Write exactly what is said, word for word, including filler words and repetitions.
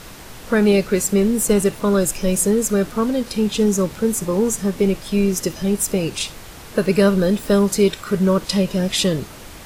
Premier Chris Minns says it follows cases where prominent teachers or principals have been accused of hate speech, but the government felt it could not take action.